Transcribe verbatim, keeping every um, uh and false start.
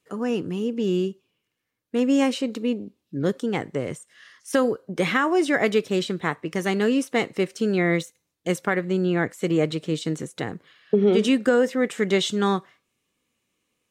oh, wait, maybe, maybe I should be looking at this. So how was your education path? Because I know you spent fifteen years as part of the New York City education system. Mm-hmm. Did you go through a traditional